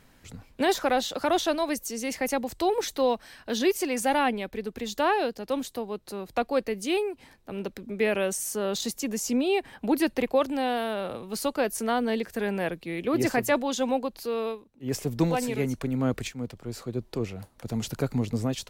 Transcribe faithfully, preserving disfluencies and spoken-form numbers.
Знаешь, хорош, хорошая новость здесь хотя бы в том, что жителей заранее предупреждают о том, что вот в такой-то день, там, например, с шести до семи будет рекордная высокая цена на электроэнергию. И люди если, хотя бы уже могут Если вдуматься, планировать. Я не понимаю, почему это происходит тоже. Потому что как можно знать, что